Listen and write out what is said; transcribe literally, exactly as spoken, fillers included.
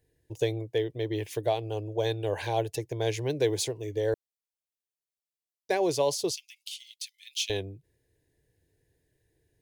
something they maybe had forgotten on when or how to take the measurement. They were certainly there. That was also something key to mention